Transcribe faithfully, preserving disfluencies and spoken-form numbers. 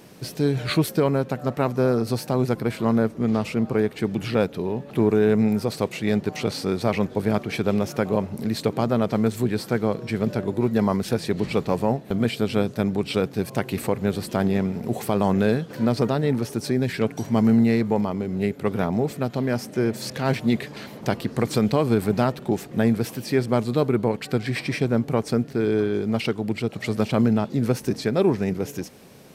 szósty one tak naprawdę zostały zakreślone w naszym projekcie budżetu, który został przyjęty przez Zarząd Powiatu siedemnastego listopada, natomiast dwudziestego dziewiątego grudnia mamy sesję budżetową. Myślę, że ten budżet w takiej formie zostanie uchwalony. Na zadania inwestycyjne środków mamy mniej, bo mamy mniej programów, natomiast wskaźnik taki procentowy wydatków na inwestycje jest bardzo dobry, bo czterdzieści siedem procent naszego budżetu przeznaczamy na inwestycje, na różne inwestycje.